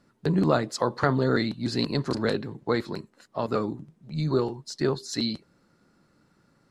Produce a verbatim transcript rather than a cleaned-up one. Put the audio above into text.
The new lights are primarily using infrared wavelength, although you will still see